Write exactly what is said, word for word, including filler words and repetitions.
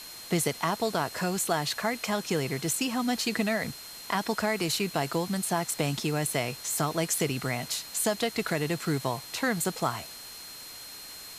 Visit apple.co slash card calculator to see how much you can earn. Apple Card issued by Goldman Sachs Bank U S A, Salt Lake City branch. Subject to credit approval. Terms apply.